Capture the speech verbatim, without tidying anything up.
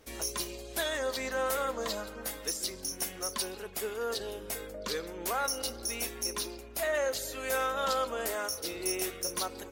Viramaya Vesin ataraka Vemanti Esu yamaya Etamata